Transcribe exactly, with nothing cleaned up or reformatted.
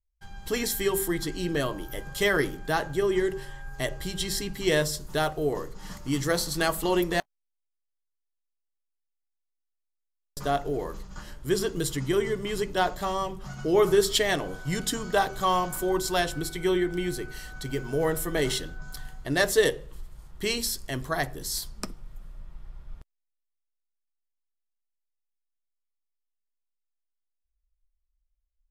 please feel free to email me at kerry dot gilliard at p g c p s dot org. The address is now floating down dot org. Visit Mr Gilliard Music dot com or this channel, youtube dot com forward slash Mr Gilliard Music, to get more information. And that's it. Peace and practice.